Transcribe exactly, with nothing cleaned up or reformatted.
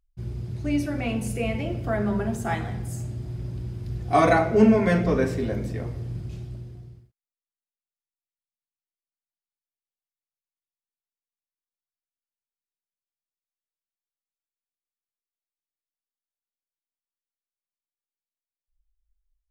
Please remain standing for a moment of silence. Ahora un momento de silencio.